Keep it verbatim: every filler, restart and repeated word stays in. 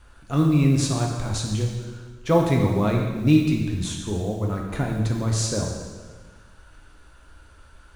only inside passenger, jolting away, knee-deep in straw when I came to myself.